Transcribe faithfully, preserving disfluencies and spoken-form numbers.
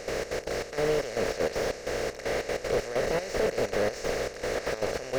I need answers. If red guys are dangerous, how come we